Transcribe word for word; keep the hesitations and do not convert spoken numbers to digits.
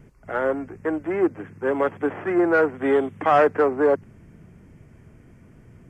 And indeed, they must be seen as being part of the